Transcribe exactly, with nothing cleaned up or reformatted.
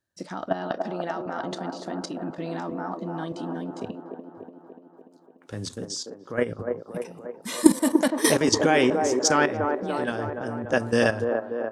out there, like putting an album out in twenty twenty than putting an album out in nineteen ninety? Depends if it's great or okay. If it's great, it's exciting, yeah. you know, and then the